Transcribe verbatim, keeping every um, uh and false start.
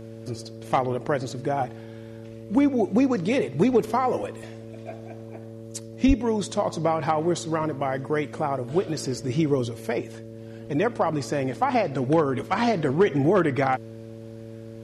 follow the presence of God, we would we would get it. We would follow it. Hebrews talks about how we're surrounded by a great cloud of witnesses, the heroes of faith. And they're probably saying, if I had the word, if I had the written word of God,